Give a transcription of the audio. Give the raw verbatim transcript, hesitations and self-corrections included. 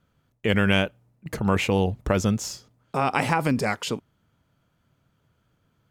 internet commercial presence? Uh, I haven't actually.